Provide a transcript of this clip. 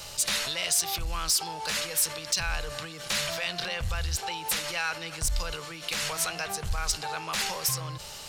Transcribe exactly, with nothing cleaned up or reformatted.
Less if you want smoke, I guess I be tired of breathing. Fan rap by the states and y'all niggas Puerto Rican. Boss, I got the boss, that I'm a post on it.